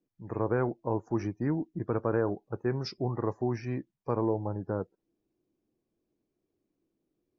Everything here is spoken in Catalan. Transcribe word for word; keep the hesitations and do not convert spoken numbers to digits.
Rebeu el fugitiu i prepareu a temps un refugi per a la humanitat.